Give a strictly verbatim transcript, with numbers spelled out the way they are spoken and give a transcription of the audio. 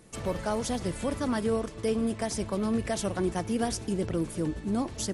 Por causas de fuerza mayor, técnicas, económicas, organizativas y de producción. No se